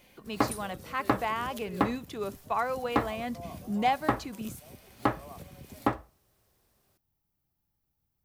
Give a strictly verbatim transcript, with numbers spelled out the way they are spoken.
Makes you want to pack a bag and move to a faraway land, never to be